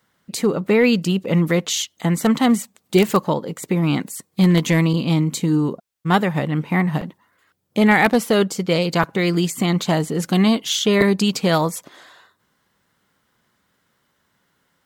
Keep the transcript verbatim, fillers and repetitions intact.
to a very deep and rich and sometimes difficult experience in the journey into motherhood and parenthood. In our episode today, Doctor Elise Sanchez is going to share details